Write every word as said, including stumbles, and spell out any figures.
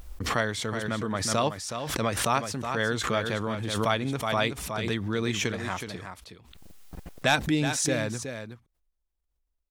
prior service member myself, myself, that my thoughts and prayers go out to everyone who's fighting the fight that they really shouldn't have to. That being said,